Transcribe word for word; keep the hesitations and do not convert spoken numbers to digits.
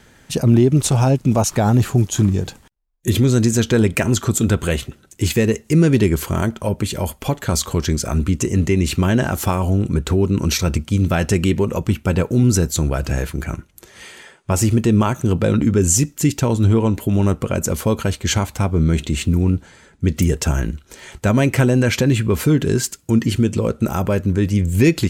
am Leben zu halten, was gar nicht funktioniert. Ich muss an dieser Stelle ganz kurz unterbrechen. Ich werde immer wieder gefragt, ob ich auch Podcast-Coachings anbiete, in denen ich meine Erfahrungen, Methoden und Strategien weitergebe und ob ich bei der Umsetzung weiterhelfen kann. Was ich mit den Markenrebellen über siebzigtausend Hörern pro Monat bereits erfolgreich geschafft habe, möchte ich nun mit dir teilen. Da mein Kalender ständig überfüllt ist und ich mit Leuten arbeiten will, die wirklich